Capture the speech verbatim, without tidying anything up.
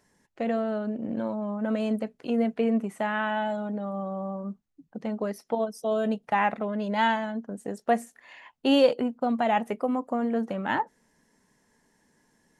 pero no, no me he inde- independizado, no, no tengo esposo, ni carro, ni nada. Entonces, pues, y, y compararse como con los demás,